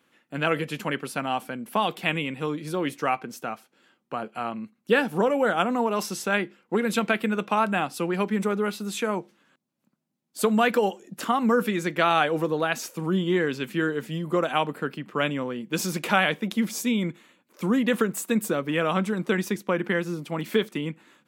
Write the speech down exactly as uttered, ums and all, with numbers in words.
and that'll get you twenty percent off. And follow Kenny, and he'll he's always dropping stuff. But um, yeah, RotoWear, I don't know what else to say. We're going to jump back into the pod now, so we hope you enjoyed the rest of the show. So, Michael, Tom Murphy is a guy over the last three years, if you're if you go to Albuquerque perennially, this is a guy I think you've seen three different stints of. He had one hundred thirty-six plate appearances in twenty fifteen,